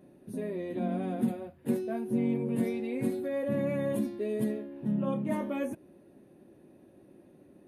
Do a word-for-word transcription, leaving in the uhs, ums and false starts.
Será tan simple y diferente lo que ha pasado.